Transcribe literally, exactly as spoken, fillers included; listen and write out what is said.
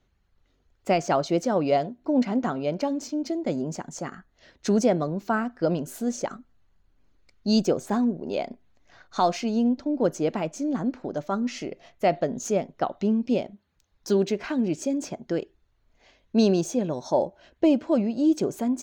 在小学教员共产党员张清真的影响下，逐渐萌发革命思想。一九三五年，郝世英通过结拜金兰谱的方式，在本县搞兵变，组织抗日先遣队。秘密泄露后，被迫于一九三七